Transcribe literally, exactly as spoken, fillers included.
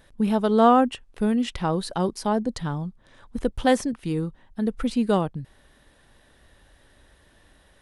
We have a large, furnished house outside the town, with a pleasant view and a pretty garden.